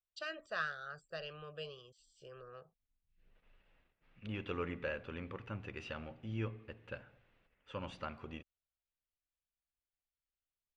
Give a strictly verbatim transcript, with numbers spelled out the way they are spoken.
Senza staremmo benissimo. Io te lo ripeto, l'importante è che siamo io e te. Sono stanco di